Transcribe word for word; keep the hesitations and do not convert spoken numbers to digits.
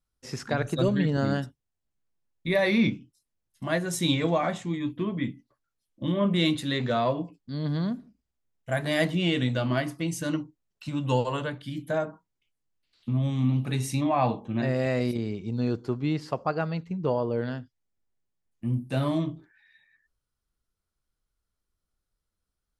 Esses caras que nessas dominam, vertentes. né? E aí, mas assim, eu acho o YouTube um ambiente legal Uhum. para ganhar dinheiro, ainda mais pensando que o dólar aqui tá num, num precinho alto, né? É, e, e no YouTube só pagamento em dólar, né? Então,